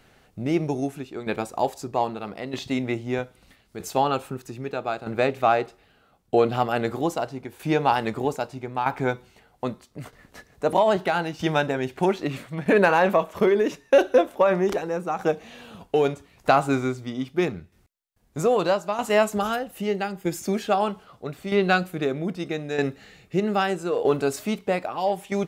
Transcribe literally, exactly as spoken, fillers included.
nebenberuflich irgendetwas aufzubauen. Und am Ende stehen wir hier mit zweihundertfünfzig Mitarbeitern weltweit und haben eine großartige Firma, eine großartige Marke. Und da brauche ich gar nicht jemanden, der mich pusht. Ich bin dann einfach fröhlich, freue mich an der Sache und das ist es, wie ich bin. So, das war's erstmal. Vielen Dank fürs Zuschauen und vielen Dank für die ermutigenden Hinweise und das Feedback auf YouTube.